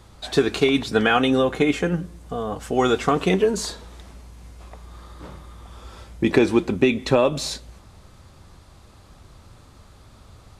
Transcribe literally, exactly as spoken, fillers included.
To the cage, the mounting location uh, for the trunk engines, because with the big tubs